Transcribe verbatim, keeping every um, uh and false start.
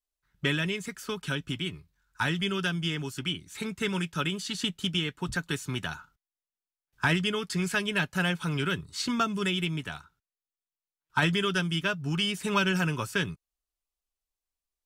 멜라닌 색소 결핍인 알비노 단비의 모습이 생태 모니터링 씨씨티비에 포착됐습니다. 알비노 증상이 나타날 확률은 십만 분의 일입니다. 알비노 단비가 무리 생활을 하는 것은